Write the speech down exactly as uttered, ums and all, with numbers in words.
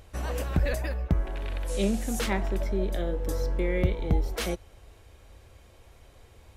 Incapacity of the spirit is taken